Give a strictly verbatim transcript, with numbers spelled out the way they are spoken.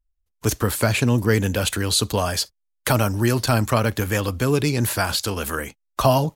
With professional-grade industrial supplies, count on real-time product availability and fast delivery. Call,